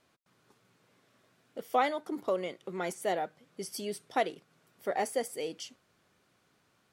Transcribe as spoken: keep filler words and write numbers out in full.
The final component of my setup is to use PuTTY for S S H